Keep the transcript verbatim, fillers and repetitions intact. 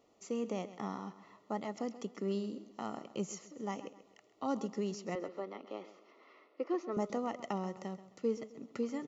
say that uh, whatever degree uh, is like all degree is relevant, I guess, because no matter what uh, the prison prison